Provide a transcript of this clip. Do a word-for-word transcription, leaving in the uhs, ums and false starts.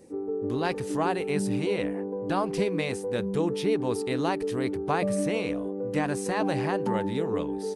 Black Friday is here. Don't miss the Docebo Electric Bike Sale. Get seven hundred euros